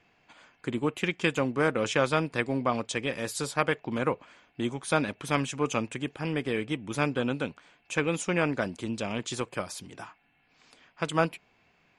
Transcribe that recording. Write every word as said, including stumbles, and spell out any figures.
그리고 튀르키예 정부의 러시아산 대공방어체계 에스 사백 구매로 미국산 에프 삼십오 전투기 판매 계획이 무산되는 등 최근 수년간 긴장을 지속해왔습니다. 하지만